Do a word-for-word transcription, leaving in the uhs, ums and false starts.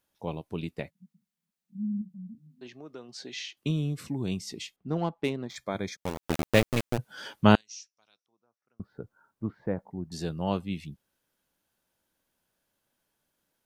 Escola Politécnica. Das mudanças e influências, não apenas para a Escola Politécnica, mas para toda a França do século dezenove e vinte.